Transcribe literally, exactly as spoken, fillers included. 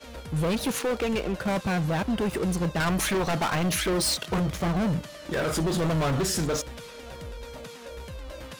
Welche Vorgänge im Körper werden durch unsere Darmflora beeinflusst und warum? Ja, dazu muss man noch mal ein bisschen was